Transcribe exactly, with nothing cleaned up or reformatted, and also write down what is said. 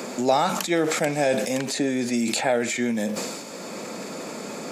locked your printhead into the carriage unit,